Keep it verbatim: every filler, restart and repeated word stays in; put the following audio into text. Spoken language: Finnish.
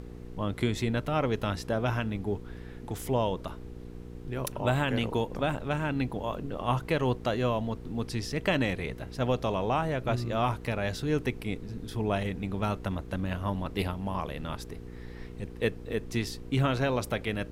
vaan kyllä siinä tarvitaan sitä vähän niin kuin, kuin flowta. Joo, vähän niin kuin, väh, vähän niin kuin ahkeruutta, joo, mutta mut siis sekään ei riitä. Sä voit olla lahjakas mm. ja ahkera ja siltikin sulla ei niin kuin välttämättä mene hommat ihan maaliin asti. Et, et, et siis ihan sellaistakin, että